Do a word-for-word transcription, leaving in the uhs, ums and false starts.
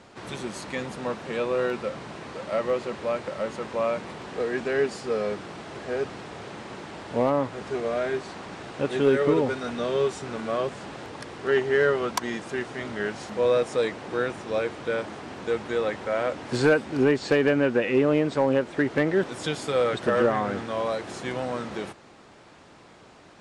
Just his skin's more paler, the, the eyebrows are black, the eyes are black. But right there's the head. Wow. The two eyes. That's right really there cool. There would have been the nose and the mouth. Right here would be three fingers. Well, that's like birth, life, death. They would be like that. Does that, do they say then that the aliens only have three fingers? It's just a just carving and all that, because you won't want to do